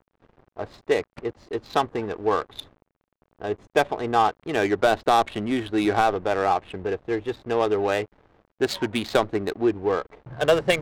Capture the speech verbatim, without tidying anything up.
a stick. It's it's something that works. Uh, it's definitely not, you know, your best option. Usually you have a better option, but if there's just no other way, this would be something that would work. Another thing